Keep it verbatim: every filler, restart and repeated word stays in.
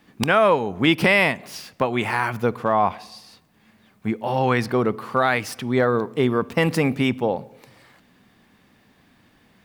No, we can't, but we have the cross. We always go to Christ. We are a repenting people.